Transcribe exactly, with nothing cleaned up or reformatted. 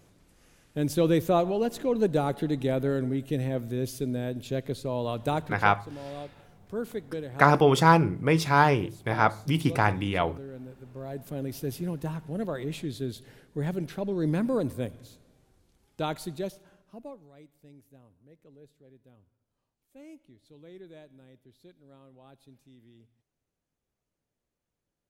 And so they thought, well, let's go to the doctor together and we can have this and that and check us all out. Doctor checks them all out. Perfect bit of help. การโปรโมชั่นไม่ใช่นะครับวิธีการเดียว The bride finally says, you know, Doc, one of our issues is we're having trouble remembering things. Doc suggests, how about write things down? Make a list, write it down. Thank you. So later that night, they're sitting around watching T V.